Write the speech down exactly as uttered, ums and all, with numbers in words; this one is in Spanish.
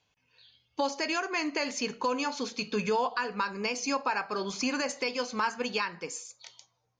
Posteriormente el circonio sustituyó al magnesio para producir destellos más brillantes.